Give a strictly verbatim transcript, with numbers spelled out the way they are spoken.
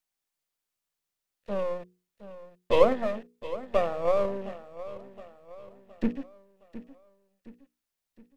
Ủa hả? Trời ơi.